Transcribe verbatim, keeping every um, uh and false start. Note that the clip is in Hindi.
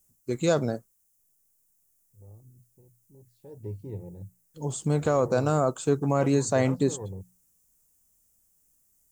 देखिए आपने। नाम से नहीं, शायद देखी है मैंने। उसमें क्या होता है ना, वो अक्षय कुमार ये किसमें, विराट में साइंटिस्ट। बोले?